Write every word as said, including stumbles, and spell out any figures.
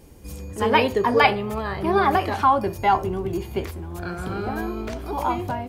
So I like, I like, anymore, yeah, I like how the belt, you know, really fits, you know. Uh, so yeah, four out of five.